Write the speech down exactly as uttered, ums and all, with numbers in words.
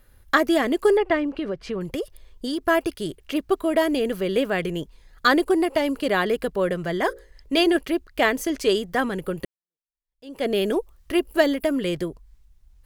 అది అనుకున్న టైంకి వచ్చి ఉంటే ఈపాటికి ట్రిప్ కూడా నేను వెళ్ళేవాడిని. అనుకున్న టైంకి రాలేకపోవడం వల్ల నేను ట్రిప్ క్యాన్సిల్ చేయిద్దామనుకుంటున్నాను. ఇంక నేను ట్రిప్ వెళ్ళటం లేదు.